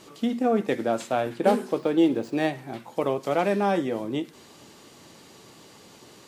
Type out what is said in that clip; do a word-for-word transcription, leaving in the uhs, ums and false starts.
聞いておいてください。開くことにですね、心を取られないように。